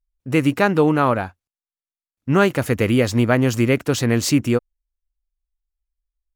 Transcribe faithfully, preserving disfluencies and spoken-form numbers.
Dedicando una hora. No hay cafeterías ni baños directos en el sitio,